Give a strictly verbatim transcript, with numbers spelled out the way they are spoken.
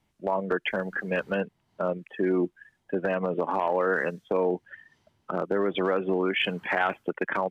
longer-term commitment um, to to them as a hauler. And so uh, there was a resolution passed at the council